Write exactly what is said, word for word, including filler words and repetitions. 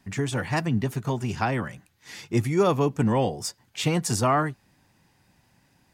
Managers are having difficulty hiring. If you have open roles, chances are